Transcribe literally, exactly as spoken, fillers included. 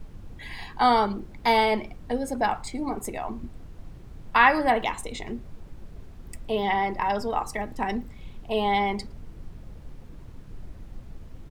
um, and it was about two months ago. I was at a gas station, and I was with Oscar at the time, and